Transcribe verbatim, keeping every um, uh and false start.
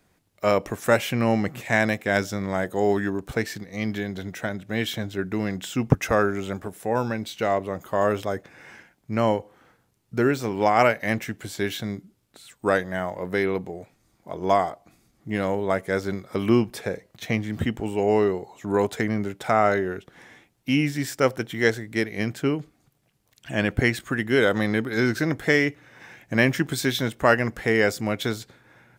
a professional mechanic, as in like, oh, you're replacing engines and transmissions or doing superchargers and performance jobs on cars. Like, no, there is a lot of entry positions right now available. A lot, you know, like as in a lube tech, changing people's oils, rotating their tires, easy stuff that you guys could get into, and it pays pretty good. I mean, it, it's going to pay, an entry position is probably going to pay as much as